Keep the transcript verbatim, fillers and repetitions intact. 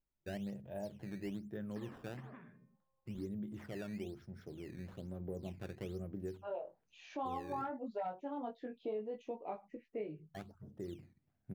Yani eğer tabii deliklerin olursa yeni bir iş alanı da oluşmuş oluyor. İnsanlar buradan para kazanabilir. Evet. Şu an Ee, var bu zaten ama Türkiye'de çok aktif değil. aktif değil.